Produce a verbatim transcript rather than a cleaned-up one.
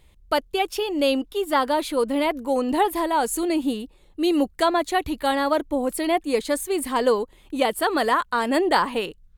पत्त्याची नेमकी जागा शोधण्यात गोंधळ झाला असूनही मी मुक्कामाच्या ठिकाणावर पोहोचण्यात यशस्वी झालो याचा मला आनंद आहे.